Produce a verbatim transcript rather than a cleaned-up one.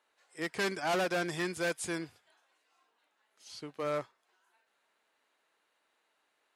Ihr könnt alle dann hinsetzen. Super.